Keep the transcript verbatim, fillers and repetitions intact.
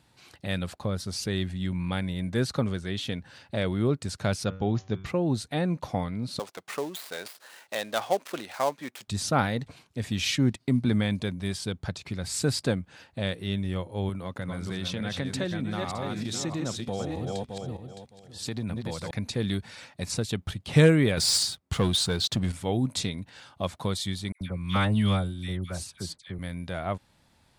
and, of course, save you money. In this conversation, uh, we will discuss uh, both the pros and cons of the process and uh, hopefully help you to decide if you should implement uh, this uh, particular system uh, in your own organization. I can tell you now, if you sit in a board, sit in a board, I can tell you it's such a precarious process to be voting, of course, using the manual labor system. And uh,